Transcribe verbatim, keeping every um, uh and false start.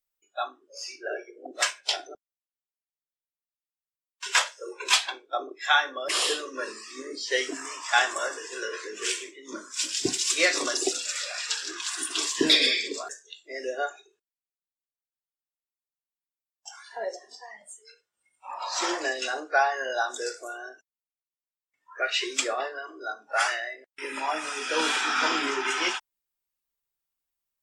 tâm thì lợi dụng tâm tu tâm khai mở đưa mình như xây như khai mở được cái lửa từ bi của chính mình, ghét mình thương mình quá, nghe được không? Xứ này lặng tay là làm được mà. Bác sĩ giỏi lắm, làm tay ấy như mọi người tu không nhiều gì hết.